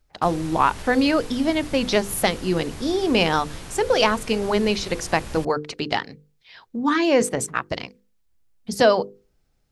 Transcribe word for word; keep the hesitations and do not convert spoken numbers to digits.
A lot from you, even if they just sent you an email, simply asking when they should expect the work to be done. Why is this happening? So